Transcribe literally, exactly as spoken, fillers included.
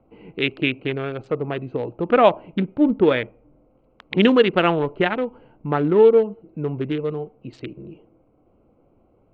e che, che non era stato mai risolto. Però il punto è, i numeri parlavano chiaro, ma loro non vedevano i segni.